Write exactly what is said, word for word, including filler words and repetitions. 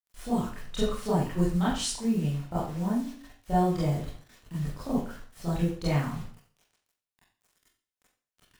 Flock took flight with much screaming, but one fell dead, and the cloak fluttered down.